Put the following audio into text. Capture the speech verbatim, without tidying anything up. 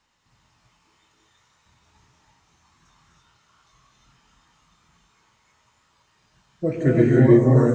What could be more